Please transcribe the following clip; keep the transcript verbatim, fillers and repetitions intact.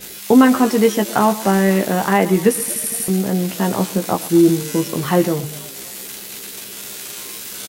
Und man konnte dich jetzt auch bei äh, A R D Wissen einen kleinen Ausschnitt auch sehen, wo es um Haltung